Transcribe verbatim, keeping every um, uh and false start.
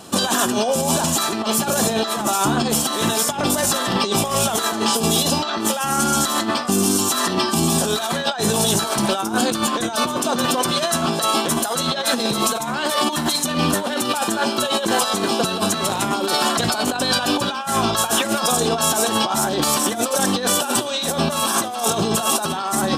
La muda pasa desde el garaje, en el barco es el timón, la vela y su mismo anclaje. La vela y su mismo anclaje, en las notas se convierte en tablilla y cilindraje. Putin empuje en bastante y demuestra lo que sabe, que pasar en la culata, yo no soy vaca de paje. Y ahora aquí está tu hijo con todos sus atalajes.